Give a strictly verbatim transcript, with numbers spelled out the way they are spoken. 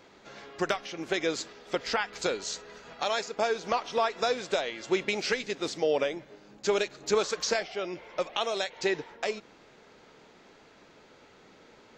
production figures for tractors. And I suppose, much like those days, we've been treated this morning to, an, to a succession of unelected